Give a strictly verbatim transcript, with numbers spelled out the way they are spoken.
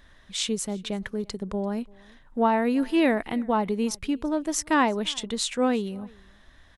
she said gently to the boy. "Why are you here, and why do these people of the sky wish to destroy you?"